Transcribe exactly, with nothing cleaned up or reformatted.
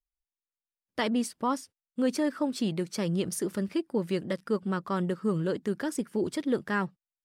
Tại B-Sports, người chơi không chỉ được trải nghiệm sự phấn khích của việc đặt cược mà còn được hưởng lợi từ các dịch vụ chất lượng cao.